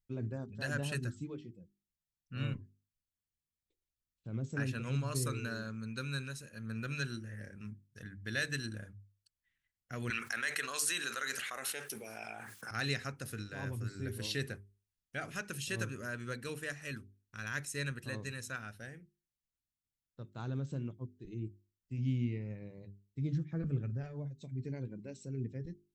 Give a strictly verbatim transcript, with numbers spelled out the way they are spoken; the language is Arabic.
يقول لك دهب فعلا، دهب دهب شتاء. وسيوه شتاء. امم. امم. فمثلا عشان هم تحب. اصلا من ضمن الناس، من ضمن ال- البلاد ال- او الاماكن قصدي اللي درجه الحراره فيها بتبقى عاليه حتى في ال صعبه في في ال في الصيف، اه. الشتاء. لا حتى في الشتاء اه. بيبقى بيبقى الجو فيها حلو، على عكس هنا بتلاقي اه. الدنيا ساقعه، فاهم. طب تعالى مثلا نحط ايه، تيجي آه، تيجي نشوف حاجه في الغردقه. واحد صاحبي طلع الغردقه السنه اللي فاتت.